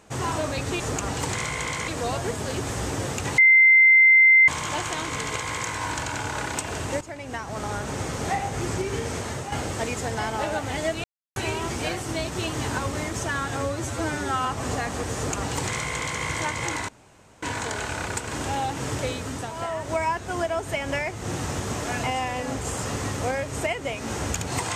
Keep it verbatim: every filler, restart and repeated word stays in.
So make sure you roll up your sleeves. That sounds good. You're turning that one on. How do you turn that on? And the is making a weird sound. Always turn it off and check with the sound. Uh, okay, you can stop that. We're at the Little Sander and we're sanding.